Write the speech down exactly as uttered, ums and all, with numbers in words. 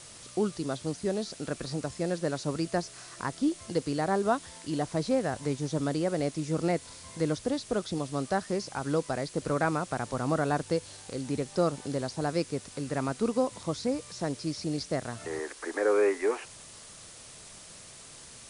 Últimas funciones, representaciones de las obritas Aquí, de Pilar Alba, y La Falleda, de Josep María Benet y Jornet. De los tres próximos montajes habló para este programa, para Por Amor al Arte, el director de la Sala Beckett, el dramaturgo José Sanchís Sinisterra. El primero de ellos